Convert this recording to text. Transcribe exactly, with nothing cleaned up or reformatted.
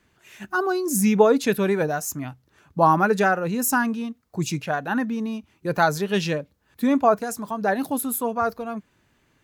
اما این زیبایی چطوری به دست میاد؟ با عمل جراحی سنگین، کوچیک کردن بینی یا تزریق ژل؟ توی این پادکست میخوام در این خصوص صحبت کنم